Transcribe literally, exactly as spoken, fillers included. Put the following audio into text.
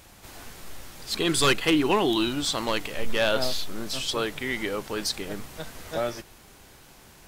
This game's like, hey, you want to lose? I'm like, I guess. And it's just like, here you go, play this game.